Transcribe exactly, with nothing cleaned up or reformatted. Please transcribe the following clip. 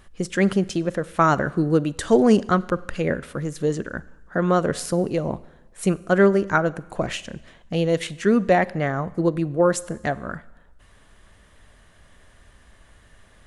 His drinking tea with her father, who would be totally unprepared for his visitor, her mother so ill, seemed utterly out of the question, and yet if she drew back now, it would be worse than ever.